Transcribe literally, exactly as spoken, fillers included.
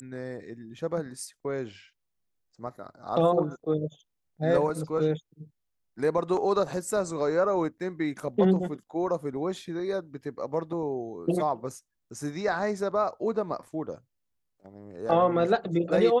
اللي شبه الاسكواج. سمعت اه عارفه؟ السكواش. اللي هو عارف اسكواش، السكواش. اللي هي برضو اوضه تحسها صغيره واتنين بيخبطوا في مم. الكوره في الوش، ديت بتبقى برضو صعب. بس بس دي عايزه بقى اوضه مقفوله، يعني يعني اه ما مش لا، مش بيبقى ليه زي.